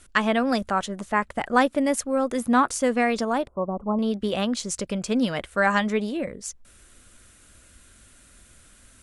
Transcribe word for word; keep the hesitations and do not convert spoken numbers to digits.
I had only thought of the fact that life in this world is not so very delightful that one need be anxious to continue it for a hundred years.